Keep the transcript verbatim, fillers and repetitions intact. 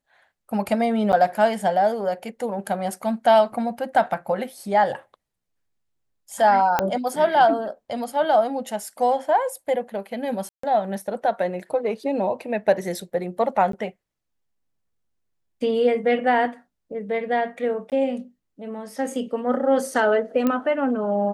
Como que me vino a la cabeza la duda que tú nunca me has contado como tu etapa colegiala. O Ay, sea, no hemos sé. hablado, hemos hablado de muchas cosas, pero creo que no hemos hablado de nuestra etapa en el colegio, ¿no? Que me parece súper importante. Sí, es verdad, es verdad. Creo que hemos así como rozado el tema, pero no.